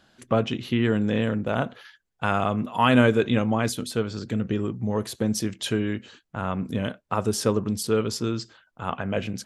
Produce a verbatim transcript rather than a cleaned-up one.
budget here and there and that. Um, I know that, you know, my services are going to be a little more expensive to, um, you know, other Celebrant services. Uh, I imagine it's